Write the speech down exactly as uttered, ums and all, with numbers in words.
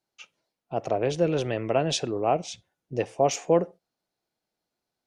a través de les membranes cel·lulars de fòsfor.